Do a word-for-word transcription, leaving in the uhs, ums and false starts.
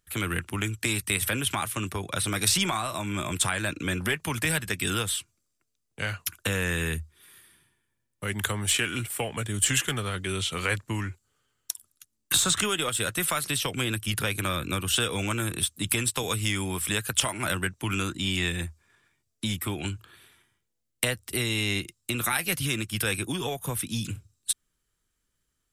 med Red Bull, ikke? Det, det er fandme smart fundet på. Altså, man kan sige meget om, om Thailand, men Red Bull, det har de da givet os. Ja. Øh, og i den kommercielle form er det jo tyskerne, der har givet os Red Bull. Så skriver de også her, og det er faktisk lidt sjovt med energidrikke, når, når du ser ungerne igen stå og hive flere kartoner af Red Bull ned i, øh, i kogen. At øh, en række af de her energidrikke, ud over koffein,